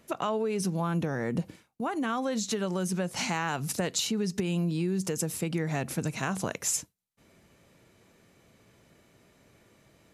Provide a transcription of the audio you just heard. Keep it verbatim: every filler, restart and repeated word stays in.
always wondered, what knowledge did Elizabeth have that she was being used as a figurehead for the Catholics?